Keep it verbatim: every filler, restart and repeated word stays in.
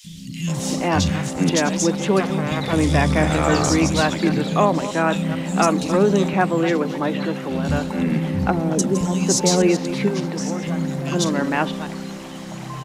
Ask Jeff with Choice coming back after the three glass pieces. Oh my God. Um, Rosencavalier with Maestro Soletta. Uh, we have Sibelius two, Dvorak, on our master.